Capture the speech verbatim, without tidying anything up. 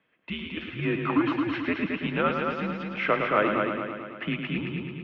Die vier größten Städte Chinas sind Shanghai, Peking,